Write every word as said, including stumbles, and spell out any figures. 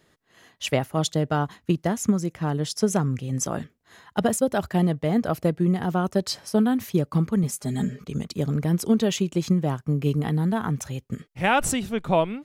Schwer vorstellbar, wie das musikalisch zusammengehen soll. Aber es wird auch keine Band auf der Bühne erwartet, sondern vier Komponistinnen, die mit ihren ganz unterschiedlichen Werken gegeneinander antreten. Herzlich willkommen